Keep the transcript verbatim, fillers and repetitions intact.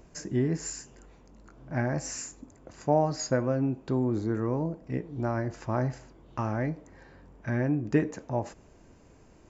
is S four seven two zero eight nine five I and date of